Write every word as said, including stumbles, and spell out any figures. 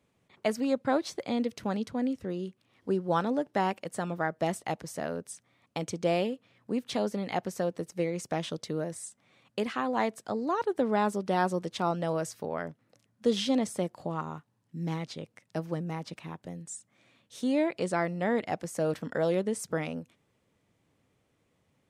As we approach the end of twenty twenty-three, we want to look back at some of our best episodes. And today, we've chosen an episode that's very special to us. It highlights a lot of the razzle-dazzle that y'all know us for, the je ne sais quoi magic of when magic happens. Here is our nerd episode from earlier this spring.